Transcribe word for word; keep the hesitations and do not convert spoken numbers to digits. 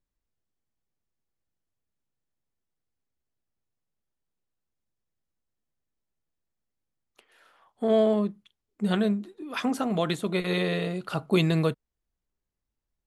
어, 나는 항상 머릿속에 갖고 있는 것